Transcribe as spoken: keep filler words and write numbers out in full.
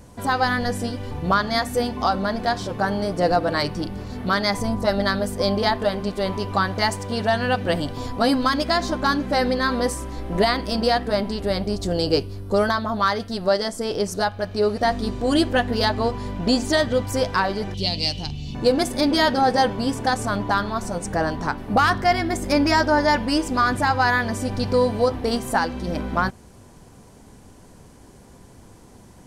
वाराणसी मान्या सिंह और मनिका शुक्ल ने जगह बनाई थी। मान्या Singh Femina miss India twenty twenty contest की रनर अप रही, वहीं मनिका शुक्ल Femina miss grand India twenty twenty चुनी गई। कोरोना महामारी की वजह से इस बार प्रतियोगिता की पूरी प्रक्रिया को डिजिटल रूप से आयोजित किया गया था। ये मिस इंडिया दो हज़ार बीस का संतानवां संस्करण था। बात करें मिस इंडिया दो हज़ार बीस मानसा वाराणसी की तो वो तेईस साल की है।